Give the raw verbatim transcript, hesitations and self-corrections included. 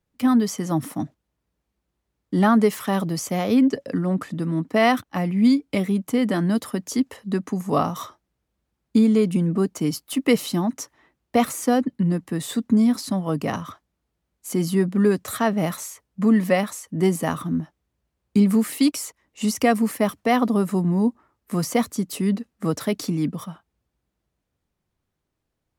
qu'un de ses enfants. L'un des frères de Saïd, l'oncle de mon père, a lui hérité d'un autre type de pouvoir. Il est d'une beauté stupéfiante, personne ne peut soutenir son regard. Ses yeux bleus traversent, bouleversent, désarment. Il vous fixe jusqu'à vous faire perdre vos mots, vos certitudes, votre équilibre.